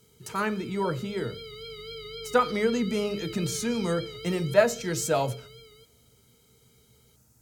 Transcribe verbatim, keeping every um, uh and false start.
time that you are here. Stop merely being a consumer and invest yourself.